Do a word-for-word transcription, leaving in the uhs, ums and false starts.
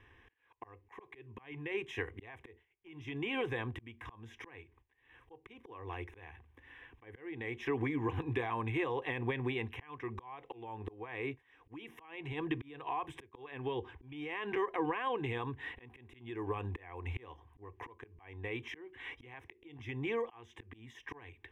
are crooked by nature. You have to engineer them to become straight. Well, people are like that. By very nature, we run downhill, and when we encounter God along the way, we find him to be an obstacle and will meander around him and continue to run downhill. We're crooked by nature. You have to engineer us to be straight.